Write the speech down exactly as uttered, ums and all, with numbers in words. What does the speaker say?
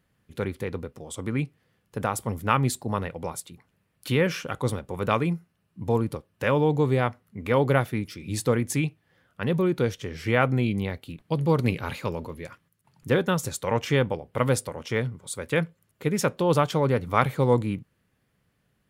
ktorí v tej dobe pôsobili, teda aspoň v nami skúmanej oblasti. Tiež, ako sme povedali, boli to teológovia, geografi či historici a neboli to ešte žiadni nejakí odborní archeológovia. devätnáste storočie bolo prvé storočie vo svete, kedy sa to začalo diať v archeológii